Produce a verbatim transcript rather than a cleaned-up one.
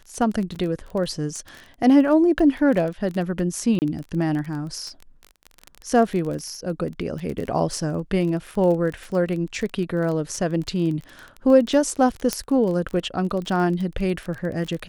something to do with horses, and had only been heard of, had never been seen at the manor house. Sophie was a good deal hated also, being a forward, flirting, tricky girl of seventeen, who had just left the school at which Uncle John had paid for her education.